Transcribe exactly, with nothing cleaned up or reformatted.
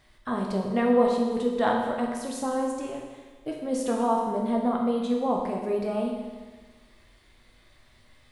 I don't know what you would have done for exercise, dear, if Mister Hoffman had not made you walk every day.